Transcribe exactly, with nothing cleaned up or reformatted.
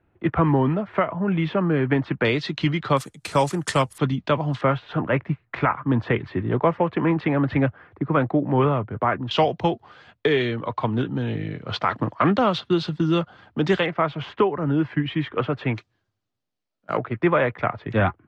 et par måneder, før hun ligesom øh, vendte tilbage til Kiwi Coffin Club, fordi der var hun først sådan rigtig klar mentalt til det. Jeg kan godt forestille mig en ting, at man tænker, det kunne være en god måde at bearbejde min sorg på, øh, og komme ned med og snakke med nogle andre osv. osv. Men det er rent faktisk at stå dernede fysisk, og så tænke, ja, okay, det var jeg ikke klar til. Ja.